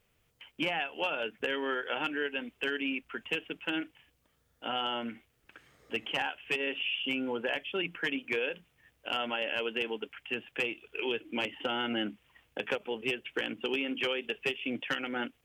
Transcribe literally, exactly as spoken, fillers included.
Yeah, it was. There were one hundred thirty participants. Um, the catfishing was actually pretty good. Um, I, I was able to participate with my son and a couple of his friends, so we enjoyed the fishing tournament.